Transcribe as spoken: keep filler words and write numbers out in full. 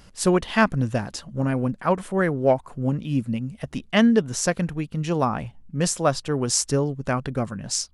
So it happened that, when I went out for a walk one evening at the end of the second week in July, Miss Lester was still without a governess.